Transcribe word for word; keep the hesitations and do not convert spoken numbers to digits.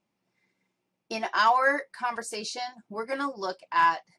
In our conversation, we're going to look at